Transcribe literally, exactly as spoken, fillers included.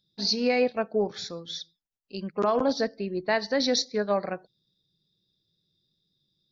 Energia i recursos: inclou les activitats de gestió dels recursos.